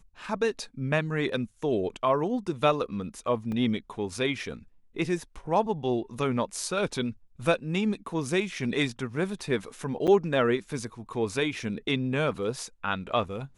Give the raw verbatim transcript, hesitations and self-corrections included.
Habit, memory, and thought are all developments of mnemic causation. It is probable, though not certain, that mnemic causation is derivative from ordinary physical causation in nervous and other